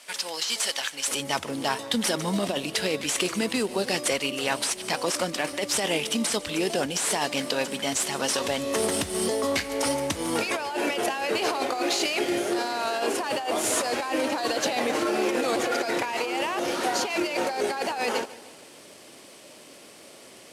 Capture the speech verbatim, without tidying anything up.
საქართველოში ცოტა ხნის წინ დაბრუნდა, თუმცა მომავალი თვეების გეგმები უკვე გაწერილი აქვს. თაკოს კონტრაქტებს არაერთი მსოფლიო დონის სააგენტოებიდან სთავაზობენ. პირველად მე წავედი ჰონკონგში, სადაც განვითარდა ჩემი, ну, ასე ვთქვათ, კარიერა. შემდეგ გადავედი